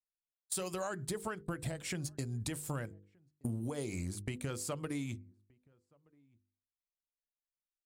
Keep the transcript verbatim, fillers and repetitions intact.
So there are different protections in different ways because somebody